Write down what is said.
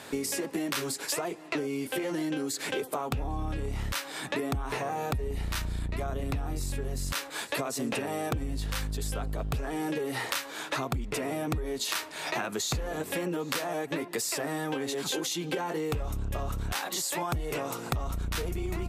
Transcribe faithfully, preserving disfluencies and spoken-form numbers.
Sipping booze, slightly feeling loose. If I want it, then I have it. Got a nice wrist, causing damage, just like I planned it. I'll be damn rich. Have a chef in the back, make a sandwich. Oh, she got it all, oh, I just want it all, oh, baby, we